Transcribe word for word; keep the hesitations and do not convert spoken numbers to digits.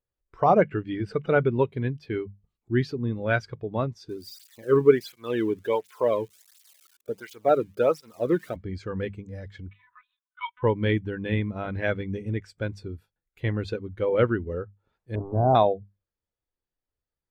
product review, something I've been looking into recently in the last couple months is, everybody's familiar with GoPro, but there's about a dozen other companies who are making action cameras. GoPro made their name on having the inexpensive cameras that would go everywhere, and now